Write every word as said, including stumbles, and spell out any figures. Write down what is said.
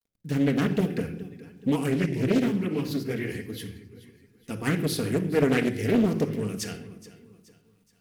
धन्यवाद डाक्टर, म अहिले धेरै राम्रो महसुस गरिरहेको छु। तपाईको सहयोग मेरो लागि धेरै महत्त्वपूर्ण छ।